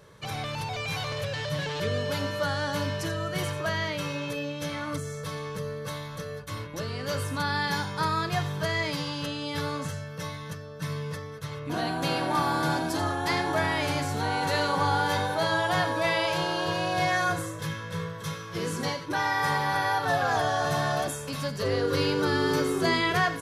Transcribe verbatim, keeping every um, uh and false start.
Day we